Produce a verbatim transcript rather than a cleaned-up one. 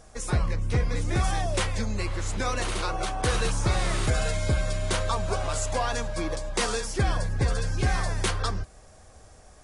It's like a chemist. You niggas know that I'm the realest. I'm with my squad and we the illest.